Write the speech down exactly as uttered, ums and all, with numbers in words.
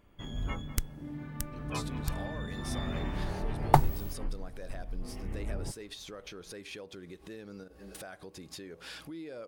Students are inside those buildings, and something like that happens, that they have a safe structure, a safe shelter to get them and the, and the faculty too. We uh,